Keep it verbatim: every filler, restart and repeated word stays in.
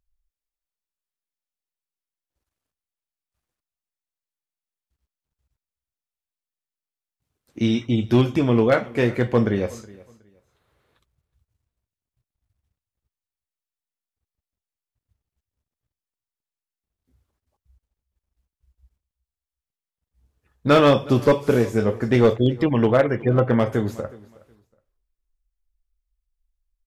¿Y, y tu último lugar? ¿Qué, qué pondrías? No, no, tu top tres de lo que digo, tu último lugar de qué es lo que más te gusta.